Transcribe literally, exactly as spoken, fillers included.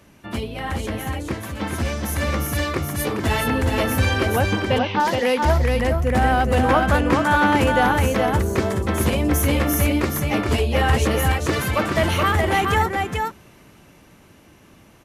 وقت الحرج نتراب الوطن ما إذا سم سم سم الجياش وقت الحرج